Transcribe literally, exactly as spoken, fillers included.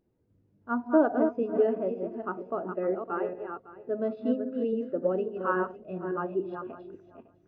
After a passenger has his passport verified, the machine prints the boarding pass and luggage tags.